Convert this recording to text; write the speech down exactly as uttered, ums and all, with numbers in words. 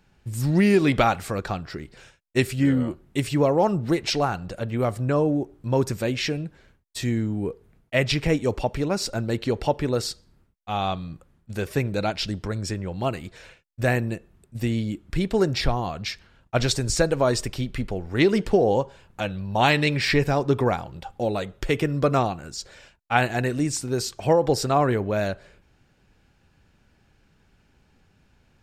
really bad for a country. If you yeah. if you are on rich land and you have no motivation to educate your populace and make your populace um, the thing that actually brings in your money, then the people in charge are just incentivized to keep people really poor and mining shit out the ground or like picking bananas. And, and it leads to this horrible scenario where